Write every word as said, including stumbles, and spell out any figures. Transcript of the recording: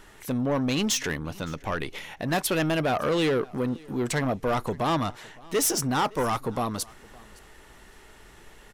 them more mainstream within the party. And that's what I meant about earlier when we were talking about Barack Obama. This is not Barack Obama's